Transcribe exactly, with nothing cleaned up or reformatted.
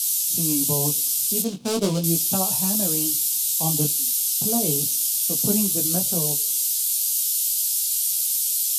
singing bowl. Even further, when you start hammering on the play, so putting the metal